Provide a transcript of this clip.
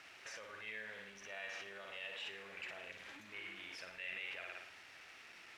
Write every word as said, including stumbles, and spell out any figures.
over here and these guys here on the edge here, we're going to try and maybe someday make up